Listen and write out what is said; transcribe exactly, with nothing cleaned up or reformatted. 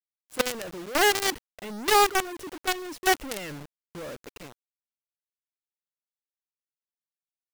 Say another word, and you'll go into the furnace with him, roared the king.